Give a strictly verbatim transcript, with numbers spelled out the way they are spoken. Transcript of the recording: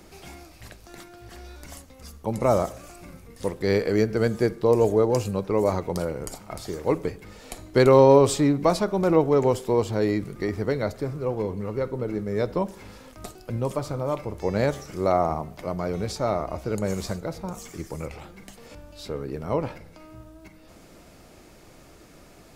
comprada, porque evidentemente todos los huevos no te los vas a comer así de golpe. Pero si vas a comer los huevos todos ahí, que dices, venga, estoy haciendo los huevos, me los voy a comer de inmediato, no pasa nada por poner la, la mayonesa, hacer mayonesa en casa y ponerla. Se rellena ahora.